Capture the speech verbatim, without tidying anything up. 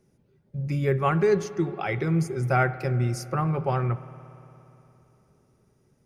The advantage to items is that can be sprung upon a